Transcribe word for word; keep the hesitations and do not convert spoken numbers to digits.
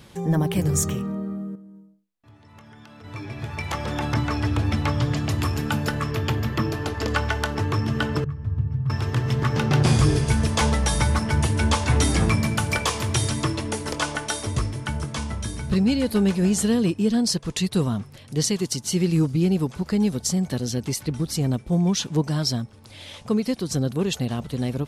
na makedonski. Примирието меѓу Израел и Иран се почитува. Десетици цивили убиени во пукање во Центар за дистрибуција на помош во Газа. Комитетот за надворешни работи на Европскиот